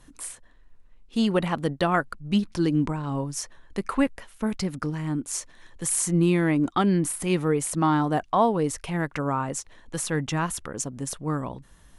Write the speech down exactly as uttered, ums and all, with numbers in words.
He would have the dark, beetling brows, the quick, furtive glance, the sneering, unsavory smile that always characterized the Sir Jaspers of this world.